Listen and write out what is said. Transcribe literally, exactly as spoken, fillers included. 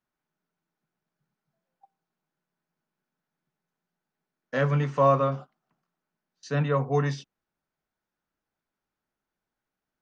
Heavenly Father, send your Holy Spirit